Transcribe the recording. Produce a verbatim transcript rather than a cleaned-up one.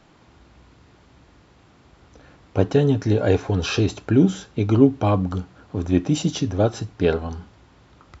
потянет ли айфон шесть плюс игру пабг в две тысячи двадцать первом